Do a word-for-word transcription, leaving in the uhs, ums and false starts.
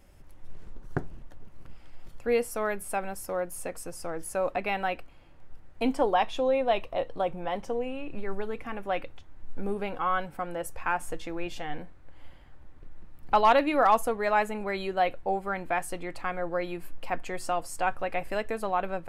Three of Swords, Seven of Swords, Six of Swords. So again, like intellectually, like like mentally, you're really kind of like moving on from this past situation. A lot of you are also realizing where you like over invested your time or where you've kept yourself stuck. Like I feel like there's a lot of